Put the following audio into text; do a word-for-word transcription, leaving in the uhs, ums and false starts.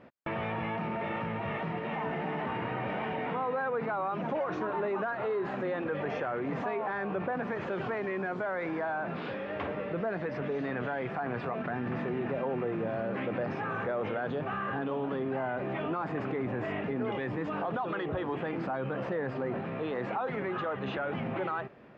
Well, there we go. Unfortunately, that is the end of the show, you see, and the benefits of being in a very uh, the benefits of being in a very famous rock band, you see, you get all the uh, the best girls around you and all the uh, nicest geezers in the business. Not many people think so, but seriously, he is. I hope you've enjoyed the show. Good night.